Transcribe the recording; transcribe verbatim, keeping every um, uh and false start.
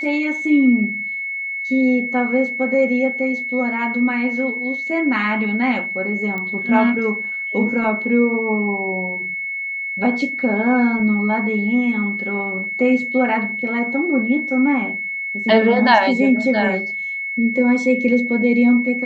achei assim que talvez poderia ter explorado mais o, o cenário, né? Por exemplo, o Ah, próprio, o sim. próprio Vaticano lá dentro, ter explorado, porque lá é tão bonito, né? Assim, É pelo menos que a verdade, é gente vê. verdade. Então, achei que eles poderiam ter